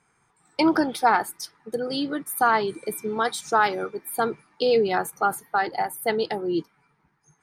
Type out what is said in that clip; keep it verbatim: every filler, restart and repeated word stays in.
In contrast, the leeward side is much drier with some areas classified as semi-arid.